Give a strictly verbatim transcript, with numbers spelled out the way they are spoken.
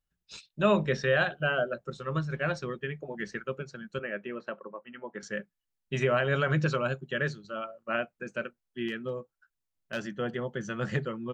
No, aunque sea la- las personas más cercanas, seguro tienen como que cierto pensamiento negativo, o sea, por más mínimo que sea. Y si vas a leer la mente, solo vas a escuchar eso, o sea, vas a estar viviendo así todo el tiempo pensando que todo el mundo